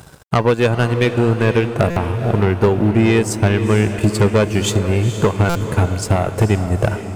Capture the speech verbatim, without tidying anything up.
아버지 하나님의 그 은혜를 따라 오늘도 우리의 삶을 빚어가 주시니 또한 감사드립니다.